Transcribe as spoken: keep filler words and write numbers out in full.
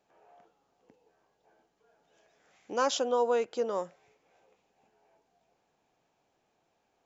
наше новое кино